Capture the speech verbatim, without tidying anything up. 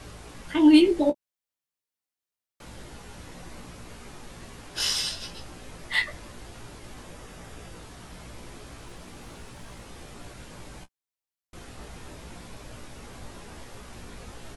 Hai người yêu cũ.